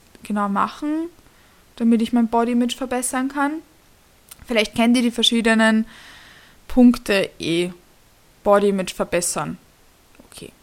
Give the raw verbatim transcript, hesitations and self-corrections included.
genau machen, damit ich mein Body-Image verbessern kann. Vielleicht kennt ihr die verschiedenen Punkte eh. Body-Image verbessern. Okay,